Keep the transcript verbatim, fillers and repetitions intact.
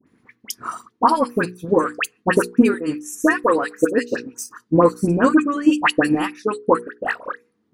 Oliphant's work has appeared in several exhibitions, most notably at the National Portrait Gallery.